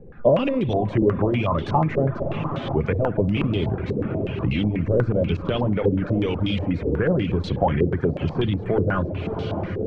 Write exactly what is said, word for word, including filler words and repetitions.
Unable to agree on a contract, with the help of mediators, the union president is telling W T O P she's very disappointed because the city's four thousand